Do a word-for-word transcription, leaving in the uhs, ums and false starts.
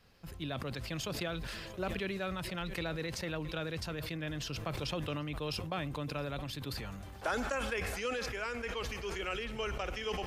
y la protección social, la prioridad nacional que la derecha y la ultraderecha defienden en sus pactos autonómicos va en contra de la Constitución. Tantas lecciones que dan de constitucionalismo el Partido Popular